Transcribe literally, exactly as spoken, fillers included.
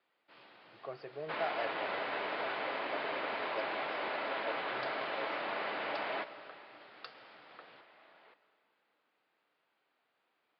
Di conseguenza R